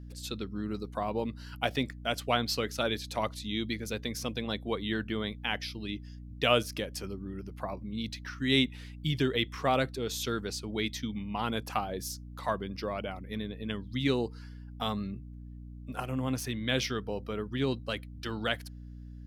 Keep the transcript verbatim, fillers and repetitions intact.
to the root of the problem. I think that's why I'm so excited to talk to you, because I think something like what you're doing actually does get to the root of the problem. You need to create either a product or a service, a way to monetize carbon drawdown in, in, in a real, um, I don't want to say measurable, but a real like direct